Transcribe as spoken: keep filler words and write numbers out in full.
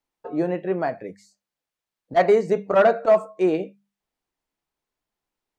unitary matrix. That is, the product of A